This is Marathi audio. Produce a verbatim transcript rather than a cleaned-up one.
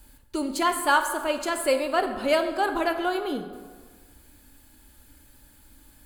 तुमच्या साफसफाईच्या सेवेवर भयंकर भडकलोय मी.